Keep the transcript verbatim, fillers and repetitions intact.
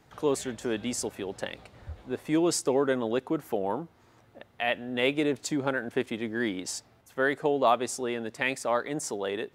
closer to a diesel fuel tank. The fuel is stored in a liquid form at negative two hundred fifty degrees. It's very cold, obviously, and the tanks are insulated.